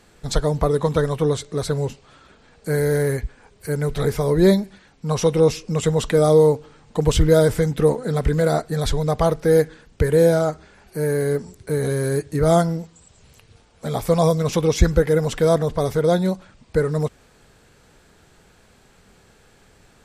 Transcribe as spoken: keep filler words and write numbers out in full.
Han sacado un par de contras que nosotros las, las hemos eh, neutralizado bien. Nosotros nos hemos quedado con posibilidad de centro en la primera y en la segunda parte. Perea, eh, eh, Iván, en las zonas donde nosotros siempre queremos quedarnos para hacer daño, pero no hemos